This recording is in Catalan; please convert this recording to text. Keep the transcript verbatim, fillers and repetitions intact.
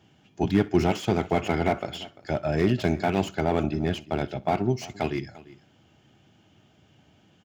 Podia posar-se de quatre grapes, que a ells encara els quedaven diners per a tapar-lo si calia.